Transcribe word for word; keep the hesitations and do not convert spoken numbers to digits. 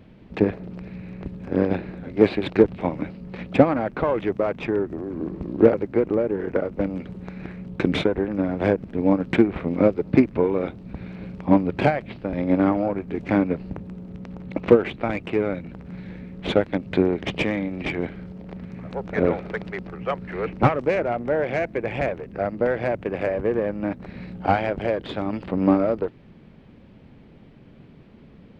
To, uh, I guess it's good for me. John, I called you about your rather good letter that I've been considering. I've had one or two from other people uh, on the tax thing, and I wanted to kind of first thank you, and second to exchange. Uh, I hope you uh, don't think me presumptuous. Not a bit. I'm very happy to have it. I'm very happy to have it, and uh, I have had some from my other